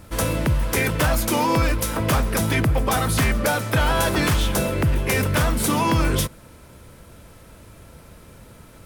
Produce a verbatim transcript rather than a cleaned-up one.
И тоскует, пока ты по барам себя тратишь и танцуешь.